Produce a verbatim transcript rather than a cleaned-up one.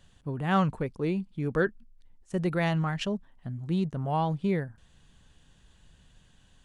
"Go down quickly, Hubert," said the Grand Marshal, "and lead them all here."